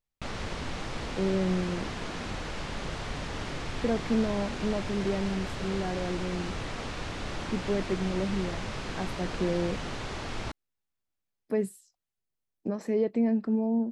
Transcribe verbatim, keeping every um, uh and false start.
Em, Creo que no, no tendrían un celular o algún tipo de tecnología hasta que, pues, no sé, ya tengan como